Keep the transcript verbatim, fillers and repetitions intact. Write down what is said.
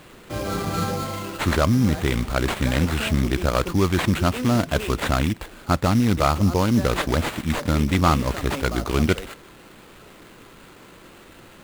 Zusammen mit dem palästinensischen Literaturwissenschaftler Edward Said hat Daniel Barenboim das West Eastern Divan Orchester gegründet,